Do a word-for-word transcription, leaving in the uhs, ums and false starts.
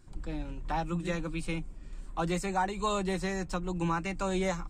Tyre रुक जाएगा पीछे। और जैसे गाड़ी को जैसे सब लोग घुमाते हैं तो ये